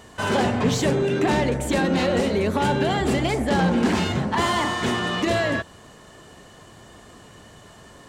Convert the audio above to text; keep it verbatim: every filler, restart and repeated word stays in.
Je collectionne les robes et les hommes.